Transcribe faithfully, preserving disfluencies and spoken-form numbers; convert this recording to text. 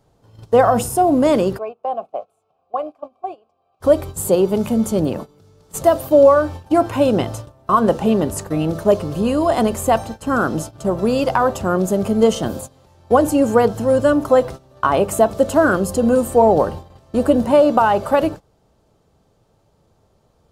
There are so many great benefits. When complete, click Save and Continue. Step four, your payment. On the payment screen, click View and Accept Terms to read our terms and conditions. Once you've read through them, click I accept the terms to move forward. You can pay by credit